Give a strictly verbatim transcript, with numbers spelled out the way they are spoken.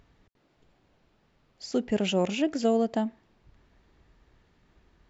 супер жоржик золото